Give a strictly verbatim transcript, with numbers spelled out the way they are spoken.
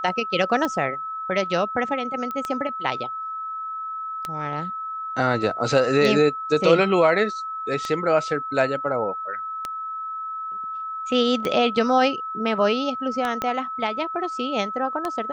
que quiero conocer, pero yo preferentemente siempre playa, ¿verdad? Ah, ya. O sea, de, Y de, de todos los sí, lugares, eh, siempre va a ser playa para vos, ¿verdad? sí, eh, yo me voy, me voy exclusivamente a las playas, pero sí entro a conocer